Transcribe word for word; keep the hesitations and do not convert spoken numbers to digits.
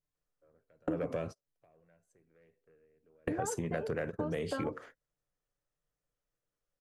rescatando capaz fauna silvestre de lugares así naturales de México. Justo,